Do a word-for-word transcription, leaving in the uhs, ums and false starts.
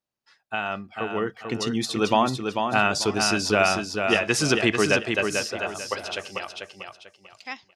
Um, her work um, her continues, work to, live continues to live on. Uh, so this uh, is, uh, this is uh, yeah, this is a yeah, paper that, is a paper that, that, that, that, that's worth checking out. Checking out. Checking out. Okay.